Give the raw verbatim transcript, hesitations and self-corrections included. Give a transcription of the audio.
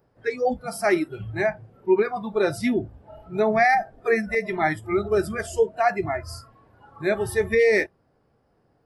tem outra saída, né? O problema do Brasil não é prender demais, o problema do Brasil é soltar demais. Né? Você vê